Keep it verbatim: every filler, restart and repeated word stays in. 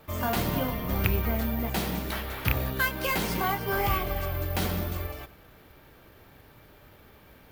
of your breathing. I get smart for that.